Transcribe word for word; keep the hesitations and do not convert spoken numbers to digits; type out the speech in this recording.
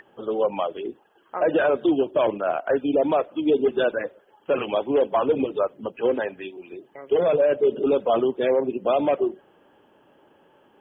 မလုပ်ရမှာလေအဲ့ကြအဲ့သူ့ကိုစောင့်တာအဲ့ဒီလာမှသူ့ရဲ့ကြတဲ့ဆက်လို့မှအခုကဘာလို့မဆိုမပြောနိုင်သေးဘူးလေပြောရလဲသူလည်းဘာလို့ခဲဘာမှသူ